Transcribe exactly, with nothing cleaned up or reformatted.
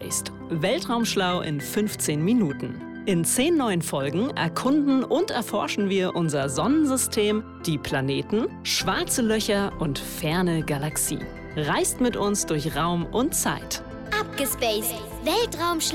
ist Weltraumschlau in fünfzehn Minuten. In zehn neuen Folgen erkunden und erforschen wir unser Sonnensystem, die Planeten, schwarze Löcher und ferne Galaxien. Reist mit uns durch Raum und Zeit. Abgespaced. Weltraumschlau.